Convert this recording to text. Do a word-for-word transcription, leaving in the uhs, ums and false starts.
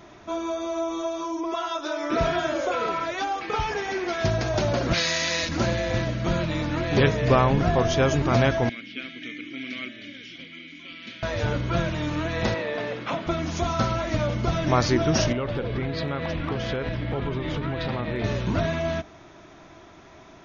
Οι Earthbound παρουσιάζουν τα νέα κομμάτια από το επερχόμενο άλμπουμ. Μαζί τους οι Lord θερτίν σε ένα ακουστικό σετ όπως δεν τους έχουμε ξαναδεί.